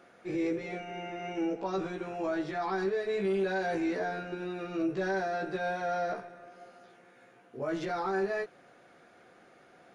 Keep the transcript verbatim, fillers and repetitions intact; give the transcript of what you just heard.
من قبل وجعل لله أندادا وجعل